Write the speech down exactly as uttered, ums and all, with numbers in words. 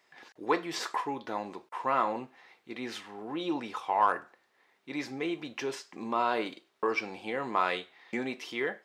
When you screw down the crown, it is really hard. It is maybe just my version here, my unit here,